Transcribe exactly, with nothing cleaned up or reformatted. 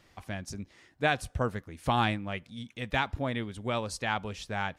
offense, and that's perfectly fine. Like at that point, it was well established that